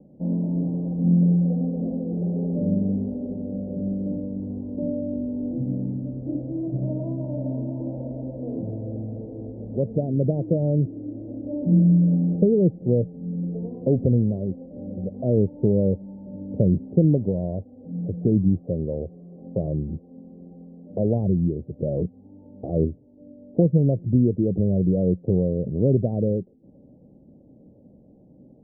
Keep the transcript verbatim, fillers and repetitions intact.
What's that in the background? Taylor Swift opening night of the Eras Tour plays Tim McGraw, a debut single from a lot of years ago. I was fortunate enough to be at the opening night of the Eras Tour and wrote about it.